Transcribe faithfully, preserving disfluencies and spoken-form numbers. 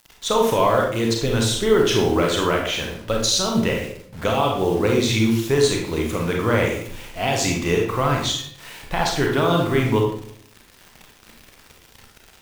So far, it's been a spiritual resurrection, but someday God will raise you physically from the grave, as He did Christ. Pastor Don Green will